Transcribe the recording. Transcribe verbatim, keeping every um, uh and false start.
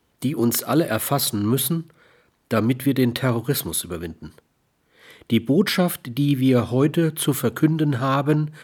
die uns alle erfassen müssen, damit wir den Terrorismus überwinden. Die Botschaft, die wir heute zu verkünden haben,